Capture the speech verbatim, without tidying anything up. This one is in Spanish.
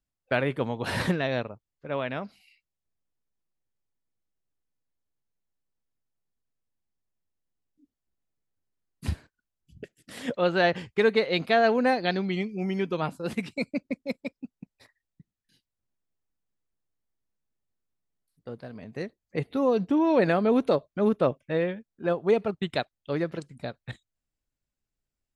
Perdí como en la guerra. Pero bueno, o sea, creo que en cada una gané un, minu- un minuto más. Así que totalmente. Estuvo, estuvo bueno, me gustó, me gustó. Eh, lo voy a practicar, lo voy a practicar.